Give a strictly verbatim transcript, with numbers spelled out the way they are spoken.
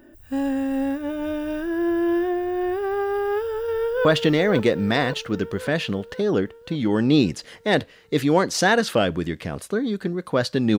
questionnaire and get matched with a professional tailored to your needs. And if you aren't satisfied with your counselor, you can request a new